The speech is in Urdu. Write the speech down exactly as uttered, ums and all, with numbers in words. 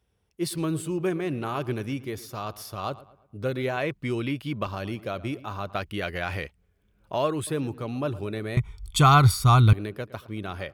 اس منصوبے میں ناگ ندی کے ساتھ ساتھ دریائے پیولی کی بحالی کا بھی احاطہ کیا گیا ہے اور اسے مکمل ہونے میں چار سال لگنے کا تخمینہ ہے۔